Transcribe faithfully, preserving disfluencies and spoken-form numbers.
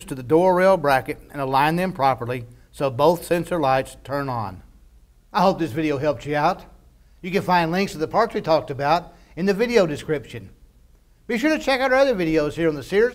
to the door rail bracket and align them properly so both sensor lights turn on. I hope this video helped you out. You can find links to the parts we talked about in the video description. Be sure to check out our other videos here on the Sears